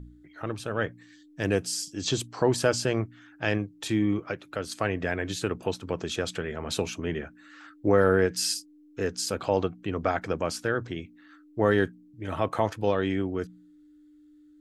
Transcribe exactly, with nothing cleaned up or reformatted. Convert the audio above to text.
You're one hundred percent right. And it's it's just processing. And to, because it's funny, Dan, I just did a post about this yesterday on my social media, where it's, it's, I called it, you know, back of the bus therapy, where you're, you know, how comfortable are you with